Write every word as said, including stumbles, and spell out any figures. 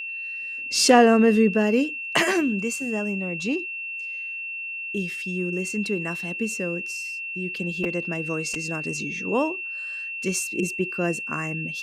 Shalom, everybody. This is Eleanor G. If you listen to enough episodes, you can hear that my voice is not as usual. This is because I'm